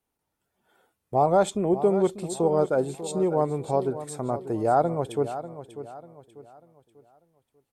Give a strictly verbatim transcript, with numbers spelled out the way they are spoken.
Маргааш нь үд өнгөртөл суугаад ажилчны гуанзан тоол идэх санаатай яаран очвол